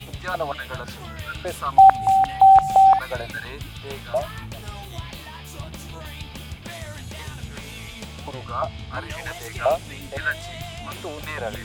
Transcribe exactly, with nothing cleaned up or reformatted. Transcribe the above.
ಉದ್ಯಾನವನಗಳ ಕಪ್ಪೆ ಸಾಮಗ್ರಿಗಳೆಂದರೆ ತೇಗ, ಮುರುಗ, ಅರಿಶಿನ ತೇಗ, ಎಲಚಿ ಮತ್ತು ನೇರಳೆ.